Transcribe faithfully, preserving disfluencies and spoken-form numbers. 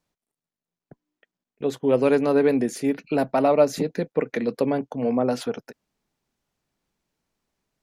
Los jugadores no deben decir la palabra siete porque lo toman como mala suerte.